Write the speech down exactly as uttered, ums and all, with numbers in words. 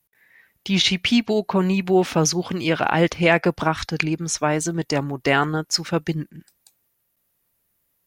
Die Shipibo-Konibo versuchen ihre althergebrachte Lebensweise mit der Moderne zu verbinden.